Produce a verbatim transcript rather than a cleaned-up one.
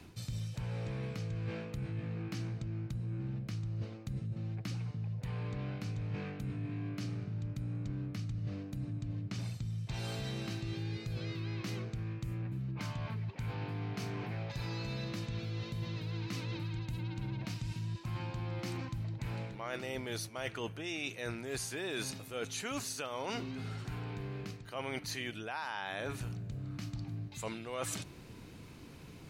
My name is Michael B, and this is The Truth Zone, coming to you live from North